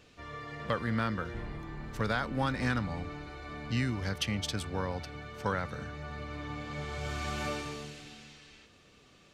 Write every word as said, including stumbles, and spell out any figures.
But remember, for that one animal, you have changed his world forever.